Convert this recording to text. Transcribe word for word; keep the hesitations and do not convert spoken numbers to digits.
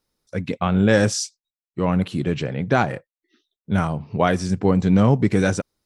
again, unless you're on a ketogenic diet. Now, why is this important to know? Because as